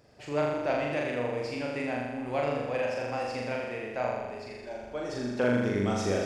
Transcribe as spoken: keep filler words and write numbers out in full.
Ayudar justamente a que los vecinos tengan un lugar donde poder hacer más de cien trámites del Estado, como te decía. ¿Cuál es el trámite que más se hace?